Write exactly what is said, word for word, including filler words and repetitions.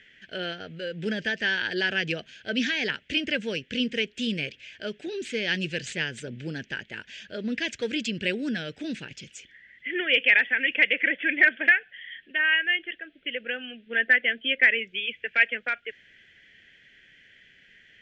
bunătatea la radio. Mihaela, printre voi, printre tineri, cum se aniversează bunătatea? Mâncați covrigi împreună? Cum faceți? Nu e chiar așa, nu e ca de Crăciun neapărat, dar noi încercăm să celebrăm bunătatea în fiecare zi, să facem fapte